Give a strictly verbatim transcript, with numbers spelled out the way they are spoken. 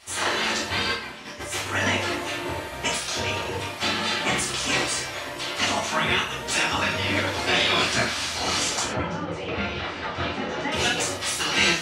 It's thrilling. It's clean. It's cute. It'll bring out the devil in you.